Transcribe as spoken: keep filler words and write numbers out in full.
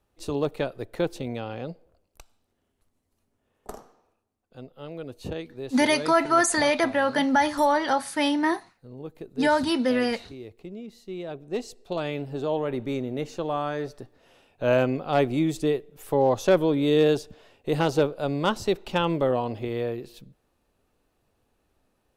to look at the cutting iron. And I'm going to take this. The record was later broken by Hall of Famer and look at this Yogi Berra. Here. Can you see I've, this plane has already been initialized. Um, I've used it for several years. It has a, a massive camber on here. It's